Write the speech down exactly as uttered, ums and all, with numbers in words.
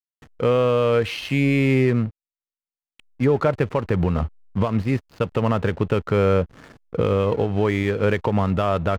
uh, și e o carte foarte bună. V-am zis săptămâna trecută că uh, o voi recomanda dacă